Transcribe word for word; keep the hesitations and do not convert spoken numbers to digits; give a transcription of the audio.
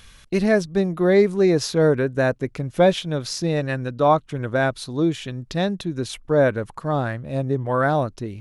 It has been gravely asserted that the confession of sin and the doctrine of absolution tend to the spread of crime and immorality.